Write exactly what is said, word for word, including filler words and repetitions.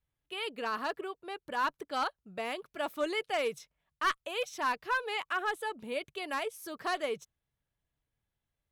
के ग्राहक रूपमे प्राप्त कऽ बैंक प्रफुल्लित अछि आ एहि शाखामे अहाँसँ भेँट कयनाय सुखद अछि।